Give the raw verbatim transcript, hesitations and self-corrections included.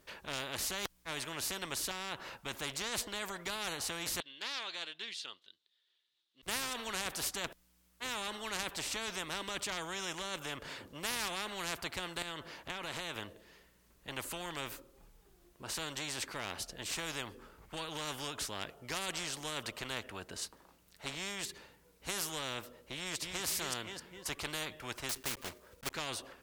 uh, a Savior, how he's going to send a Messiah, but they just never got it. So he said, now I got to do something. Now I'm going to have to step. Now I'm going to have to show them how much I really love them. Now I'm going to have to come down out of heaven in the form of my son Jesus Christ and show them what love looks like. God used love to connect with us. He used his love, he used his son to connect with his people. Because